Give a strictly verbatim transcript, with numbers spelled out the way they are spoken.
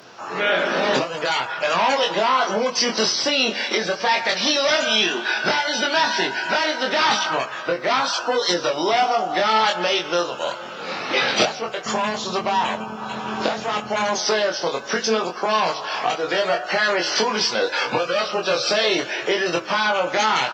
Loving God. And all that God wants you to see is the fact that He loves you. That is the message. That is the gospel. The gospel is the love of God made visible. That's what the cross is about. That's why Paul says, for the preaching of the cross are to them that perish foolishness, but to us which are saved, it is the power of God.